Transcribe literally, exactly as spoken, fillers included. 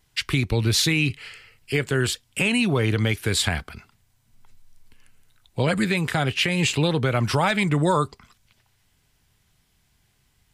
people to see if there's any way to make this happen. Well, everything kind of changed a little bit. I'm driving to work,